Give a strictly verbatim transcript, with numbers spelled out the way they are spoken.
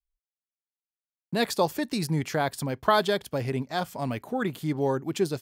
Next, I'll fit these new tracks to my project by hitting F on my QWERTY keyboard, which is a